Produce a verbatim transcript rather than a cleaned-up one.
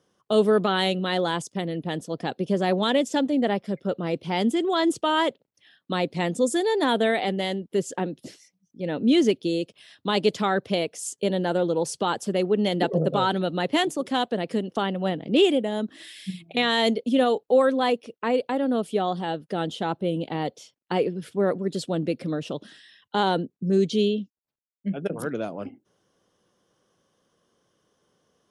over buying my last pen and pencil cup because I wanted something that I could put my pens in one spot, my pencils in another, and then this, I'm, you know, music geek, my guitar picks in another little spot so they wouldn't end up at the bottom of my pencil cup and I couldn't find them when I needed them. And, you know, or like, I, I don't know if y'all have gone shopping at, I we're, we're just one big commercial, um, Muji. I've never heard of that one.